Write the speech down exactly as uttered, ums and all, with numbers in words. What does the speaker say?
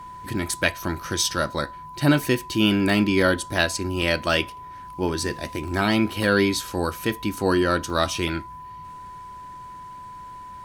you can expect from Chris Streveler. ten of fifteen, ninety yards passing. He had like, what was it? I think nine carries for fifty-four yards rushing.